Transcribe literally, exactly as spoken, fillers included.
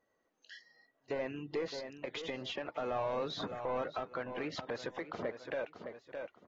then this extension allows for a country-specific factor.